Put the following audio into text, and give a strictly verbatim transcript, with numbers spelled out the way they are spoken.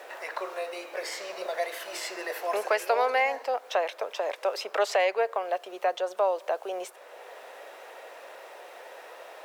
E con dei presidi magari fissi delle forze? In questo momento, certo, certo, si prosegue con l'attività già svolta, quindi